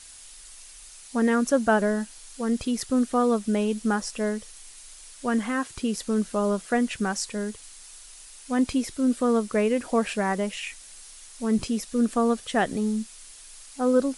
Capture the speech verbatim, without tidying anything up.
one ounce of butter, one teaspoonful of made mustard, one half teaspoonful of French mustard, one teaspoonful of grated horseradish, one teaspoonful of chutney, a little